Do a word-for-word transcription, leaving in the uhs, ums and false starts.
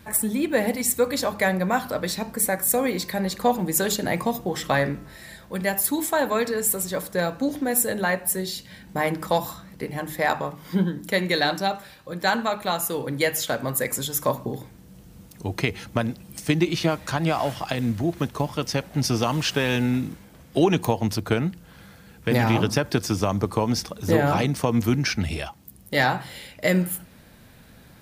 Liebe hätte ich es wirklich auch gern gemacht, aber ich habe gesagt, sorry, ich kann nicht kochen, wie soll ich denn ein Kochbuch schreiben? Und der Zufall wollte es, dass ich auf der Buchmesse in Leipzig meinen Koch, den Herrn Färber, kennengelernt habe. Und dann war klar so, und jetzt schreibt man ein sächsisches Kochbuch. Okay, man, finde ich ja, kann ja auch ein Buch mit Kochrezepten zusammenstellen, ohne kochen zu können, wenn ja. du die Rezepte zusammenbekommst, so ja. rein vom Wünschen her. Ja, ähm,